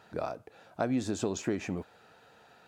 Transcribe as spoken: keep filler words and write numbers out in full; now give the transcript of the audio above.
God. I've used this illustration before.